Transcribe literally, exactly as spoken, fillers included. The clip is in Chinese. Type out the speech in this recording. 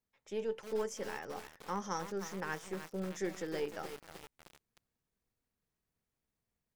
直接就拖起来了，然后好像就是拿去烘制之类的。